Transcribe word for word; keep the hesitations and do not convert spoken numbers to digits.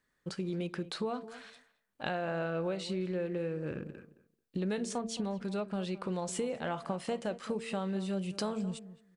entre guillemets, que toi. Euh, ouais, j'ai eu le, le, le même sentiment que toi quand j'ai commencé, alors qu'en fait, après, au fur et à mesure du temps, je me suis